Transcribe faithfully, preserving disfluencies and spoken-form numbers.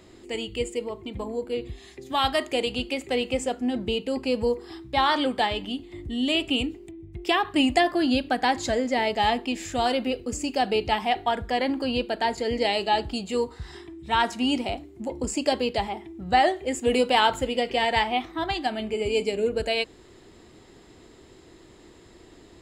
तरीके से वो अपनी बहुओं के स्वागत करेगी, किस तरीके से अपने बेटों के वो प्यार लुटाएगी। लेकिन क्या प्रीता को ये पता चल जाएगा कि शौर्य भी उसी का बेटा है और करण को ये पता चल जाएगा कि जो राजवीर है वो उसी का बेटा है? वेल well, इस वीडियो पे आप सभी का क्या राय है हमें कमेंट के जरिए जरूर बताइए।